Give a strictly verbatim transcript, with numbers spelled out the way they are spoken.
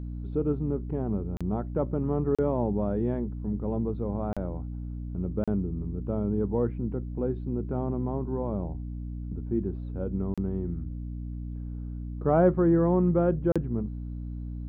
a citizen of Canada, knocked up in Montreal by a Yank from Columbus, Ohio, and abandoned. And the, time, the abortion took place in the town of Mount Royal. The fetus had no name. Cry for your own bad judgments.